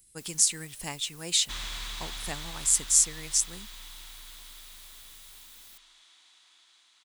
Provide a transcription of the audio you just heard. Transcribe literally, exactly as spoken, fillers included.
against your infatuation, old fellow, I said seriously.